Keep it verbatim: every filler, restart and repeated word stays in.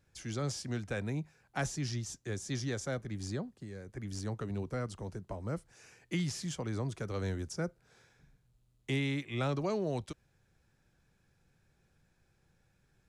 diffusion simultanée à C J, euh, C J S R Télévision, qui est la télévision communautaire du comté de Portneuf, et ici sur les ondes du quatre-vingt-huit sept. Et l'endroit où on tourne,